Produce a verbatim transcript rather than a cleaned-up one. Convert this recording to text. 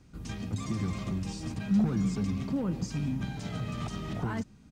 Кольцами. Кольцами. Кольцами.